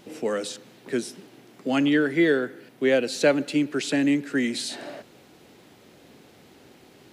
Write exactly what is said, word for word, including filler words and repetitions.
for us, because one year here, we had a seventeen percent increase